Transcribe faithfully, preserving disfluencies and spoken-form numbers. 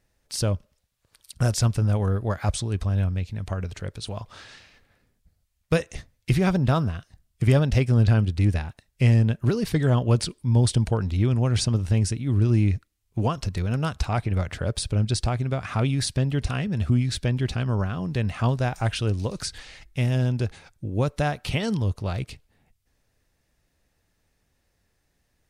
So that's something that we're, we're absolutely planning on making a part of the trip as well. But if you haven't done that, if you haven't taken the time to do that and really figure out what's most important to you and what are some of the things that you really want to do. And I'm not talking about trips, but I'm just talking about how you spend your time and who you spend your time around and how that actually looks and what that can look like.